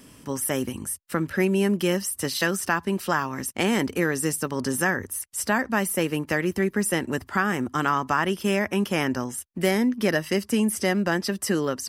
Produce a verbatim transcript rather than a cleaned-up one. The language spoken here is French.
savings. From premium gifts to show-stopping flowers and irresistible desserts, start by saving thirty-three percent with Prime on all body care and candles. Then get a fifteen-stem bunch of tulips